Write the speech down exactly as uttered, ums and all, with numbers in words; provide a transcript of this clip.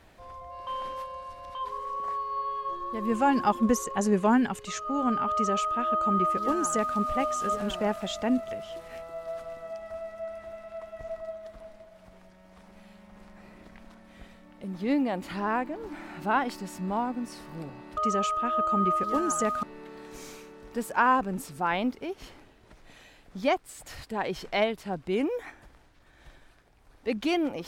Ja, wir wollen auch ein bisschen, also wir wollen auf die Spuren auch dieser Sprache kommen, die für ja. uns sehr komplex ist ja. und schwer verständlich. In jüngeren Tagen war ich des Morgens froh. Dieser Sprache kommen, die für ja. uns sehr komplex. Des Abends weint ich. Jetzt, da ich älter bin, beginne ich